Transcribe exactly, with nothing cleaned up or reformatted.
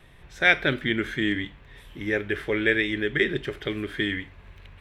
sa tampi no feewi yerde follere ina ɓeyda coftal no feewi